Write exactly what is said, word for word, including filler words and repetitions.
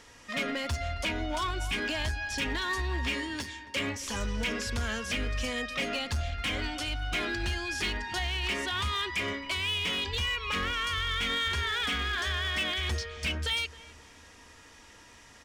met who wants to get to know you. In someone's smiles you can't forget. And if the music plays on in your mind, take